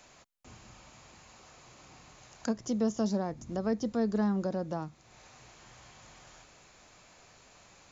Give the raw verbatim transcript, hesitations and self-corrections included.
как тебя сожрать давайте поиграем в города